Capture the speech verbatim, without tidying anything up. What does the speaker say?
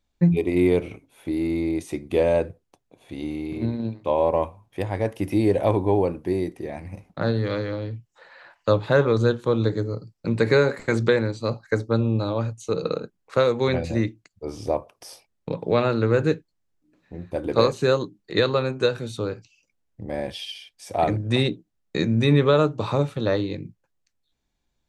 سرير، في سجاد، في مم. طارة، في حاجات كتير أوي جوه البيت يعني. ايوه ايوه ايوه. طب حلو زي الفل كده، انت كده كسبان صح؟ كسبان واحد س... فرق بوينت آه، ليك. بالظبط. و... وانا اللي بادئ. انت اللي بادئ. خلاص يلا يلا ندي اخر سؤال. ماشي، اسألني. ادي اديني بلد بحرف العين.